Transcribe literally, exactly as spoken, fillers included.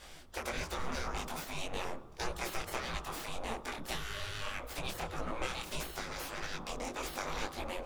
che vedono una lieto fine, anche senza lieto fine, perché finito con un malefisto la sua rabbia deve stare lacrime